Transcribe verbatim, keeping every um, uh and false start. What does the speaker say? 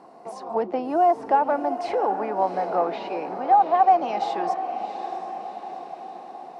With the U S government, too, we will negotiate. We don't have any issues.